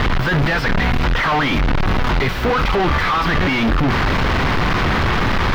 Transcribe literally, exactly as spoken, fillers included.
The Designate, Kareem, a foretold cosmic being who